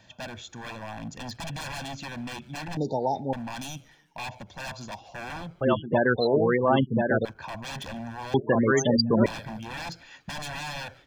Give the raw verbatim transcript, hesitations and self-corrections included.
better storylines, and it's going to be a lot easier to make. You're going to make a lot more money off the playoffs as a whole. Playoffs better storylines, better coverage, and more coverage and more viewers than there are